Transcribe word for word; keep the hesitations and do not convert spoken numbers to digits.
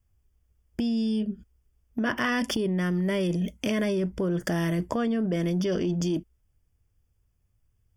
Pii ma a ki i nam Nail en aye pol kare konyo bene jo Egypt.